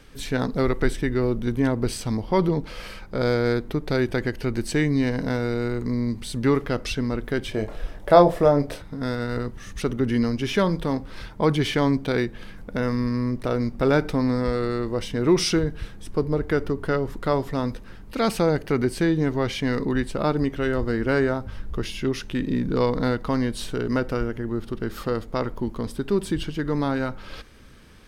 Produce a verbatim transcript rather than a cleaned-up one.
Europejskiego Dnia Bez Samochodu. Tutaj, tak jak tradycyjnie, zbiórka przy markecie Kaufland przed godziną dziesiątą. O dziesiątej ten peleton właśnie ruszy spod marketu Kaufland. Trasa jak tradycyjnie właśnie ulica Armii Krajowej, Reja, Kościuszki i do koniec meta, tak jakby tutaj w, w Parku Konstytucji trzeciego maja.